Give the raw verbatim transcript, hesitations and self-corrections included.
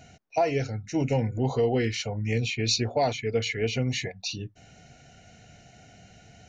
他也很注重如何为首年学习化学的学生选题。